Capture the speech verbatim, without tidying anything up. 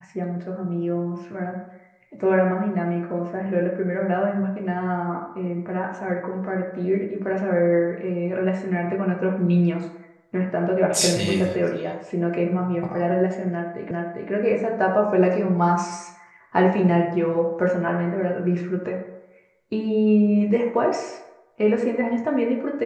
hacía muchos amigos, ¿verdad? Todo era más dinámico, o sea, lo de los primeros grados es más que nada eh, para saber compartir y para saber eh, relacionarte con otros niños. No es tanto que vas a tener mucha Sí, teoría, sino que es más bien para relacionarte. Y creo que esa etapa fue la que más al final yo personalmente, ¿verdad? Disfruté. Y después, en los siguientes años también disfruté